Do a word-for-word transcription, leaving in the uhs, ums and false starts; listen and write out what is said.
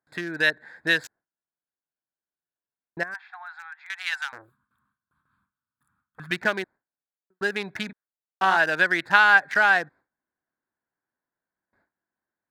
to that this nationalism of Judaism is becoming living people God of every tri- tribe